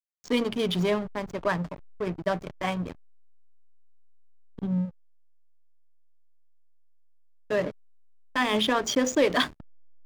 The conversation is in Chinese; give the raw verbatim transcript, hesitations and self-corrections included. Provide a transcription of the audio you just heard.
所以你可以直接用番茄罐头，会比较简单一点。嗯，对，当然是要切碎的。